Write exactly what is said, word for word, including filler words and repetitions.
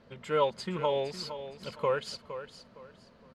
We drill two holes, of course. Of course.